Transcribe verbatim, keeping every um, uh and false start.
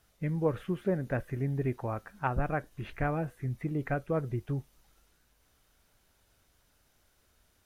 Enbor zuzen eta zilindrikoak, adarrak pixka bat zintzilikatuak ditu.